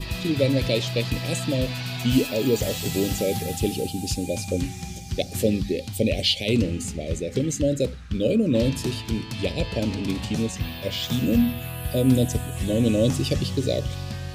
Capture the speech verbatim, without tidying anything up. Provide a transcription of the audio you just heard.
Die werden wir gleich sprechen. Erstmal, wie ihr es auch gewohnt seid, erzähle ich euch ein bisschen was von, ja, von, der, von der Erscheinungsweise. Der Film ist neunzehnhundertneunundneunzig in Japan in den Kinos erschienen. Ähm, neunzehnhundertneunundneunzig habe ich gesagt.